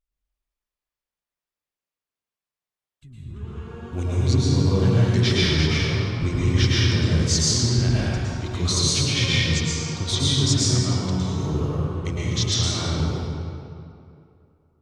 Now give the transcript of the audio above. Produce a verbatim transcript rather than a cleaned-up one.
When users of an application, we make sure that it's smooth and apt because instructions consume this amount of code in each time.